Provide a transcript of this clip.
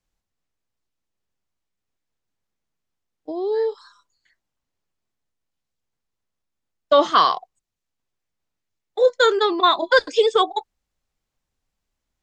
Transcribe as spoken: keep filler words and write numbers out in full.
哦，都好。哦，真的吗？我有听说过。